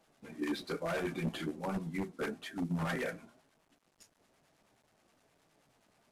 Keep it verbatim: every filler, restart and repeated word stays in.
is divided into one Yupa and two Mayan.